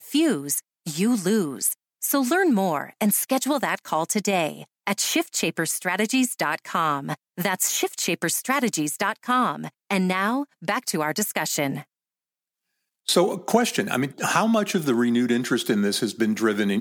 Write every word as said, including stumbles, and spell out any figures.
Fuse, you lose. So learn more and schedule that call today at shift shaper strategies dot com. That's shift shaper strategies dot com. And now, back to our discussion. So a question, I mean, how much of the renewed interest in this has been driven in,